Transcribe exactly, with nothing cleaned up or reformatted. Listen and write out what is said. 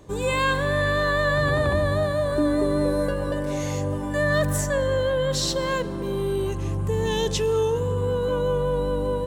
那赐生命的主，